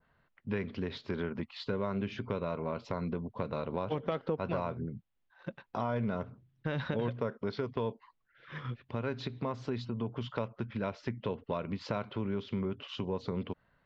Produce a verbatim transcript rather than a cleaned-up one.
denkleştirirdik. İşte bende şu kadar var, sende bu kadar var. Ortak Hadi toplam. abim. Aynen. Ortaklaşa top. Para çıkmazsa işte dokuz katlı plastik top var. Bir sert vuruyorsun böyle Tsubasa'nın